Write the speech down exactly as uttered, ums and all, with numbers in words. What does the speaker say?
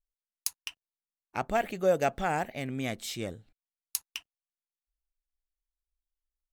Apar kigoyo gi apar en mia achiel.